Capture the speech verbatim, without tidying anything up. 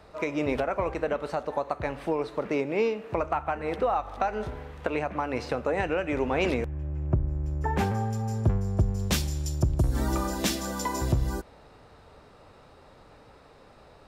Kayak gini, karena kalau kita dapat satu kotak yang full seperti ini, peletakannya itu akan terlihat manis. Contohnya adalah di rumah ini.